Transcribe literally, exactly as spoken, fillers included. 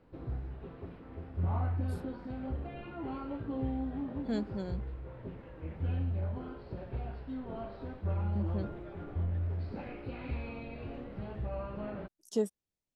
Hı hı. Hı hı. Kes